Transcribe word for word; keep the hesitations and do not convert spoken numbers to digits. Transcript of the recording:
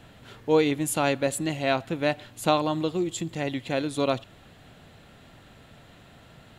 O, evin sahibəsinin həyatı və sağlamlığı üçün təhlükəli zorakı